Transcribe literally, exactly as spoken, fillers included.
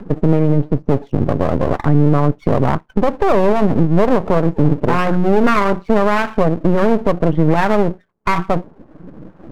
娘の施dogovor dola, a njima oči ovako. Da, to je jedan vrlo koristan. A njima oči ovako i oni to proživljavaju, a sad